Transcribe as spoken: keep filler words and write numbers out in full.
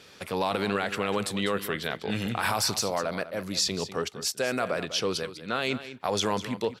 like a lot of interaction. When I went to New York, for example, mm-hmm. I hustled so hard. I met every single person in stand-up. I did shows every night. I was around people.